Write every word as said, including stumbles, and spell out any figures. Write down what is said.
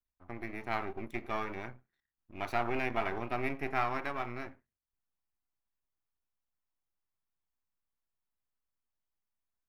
Thông tin thể thao thì cũng chưa coi nữa. Mà sao bữa nay bà lại quan tâm đến thể thao với đá banh đó?